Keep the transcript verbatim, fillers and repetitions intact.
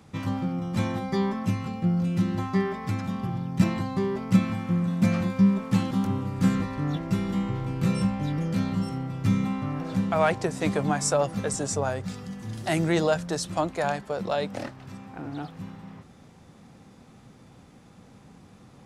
I like to think of myself as this like angry leftist punk guy, but like, I don't know.